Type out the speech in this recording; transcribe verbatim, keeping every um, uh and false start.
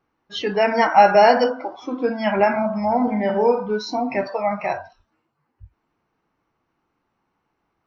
Monsieur Damien Abad pour soutenir l'amendement numéro deux cent quatre-vingt-quatre.